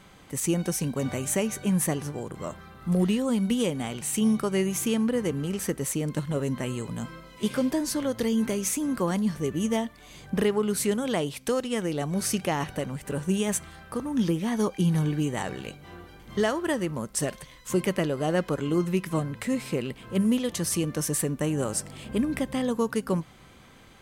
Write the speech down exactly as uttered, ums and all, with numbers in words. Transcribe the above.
ciento cincuenta y seis en Salzburgo. Murió en Viena el cinco de diciembre de mil setecientos noventa y uno. Y con tan solo treinta y cinco años de vida, revolucionó la historia de la música hasta nuestros días con un legado inolvidable. La obra de Mozart fue catalogada por Ludwig von Köchel en mil ochocientos sesenta y dos en un catálogo que comp-